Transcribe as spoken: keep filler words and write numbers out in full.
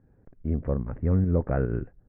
Información local.